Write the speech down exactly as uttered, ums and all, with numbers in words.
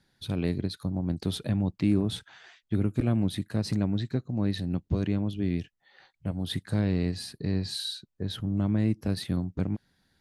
alegres, con momentos emotivos. Yo creo que la música, sin la música, como dicen, no podríamos vivir. La música es, es, es una meditación permanente